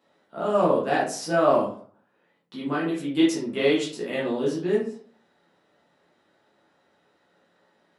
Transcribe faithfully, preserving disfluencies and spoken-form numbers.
Oh, that's so. Do you mind if he gets engaged to Anne Elizabeth?